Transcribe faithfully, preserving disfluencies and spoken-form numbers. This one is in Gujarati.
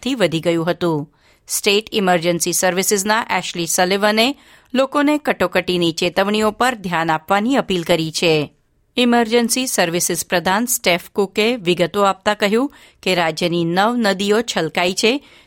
થી વધી ગયું હતું. સ્ટેટ ઇમરજન્સી સર્વિસીસના એશલી સલિવને લોકોને કટોકટીની ચેતવણીઓ પર ધ્યાન આપવાની અપીલ કરી છે. ઇમરજન્સી સર્વિસીસ પ્રધાન સ્ટેફ કુકે વિગતો આપતા કહ્યું કે રાજ્યની નવ નદીઓ છલકાઈ છે,